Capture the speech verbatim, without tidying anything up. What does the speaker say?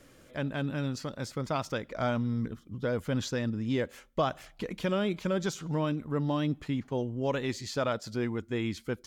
And and, and it's, it's fantastic. Um, finish the end of the year. But can I can I just remind remind people what it is you set out to do with these fifty